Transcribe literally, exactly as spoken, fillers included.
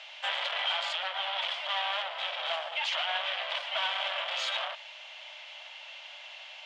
Trying to find a spot.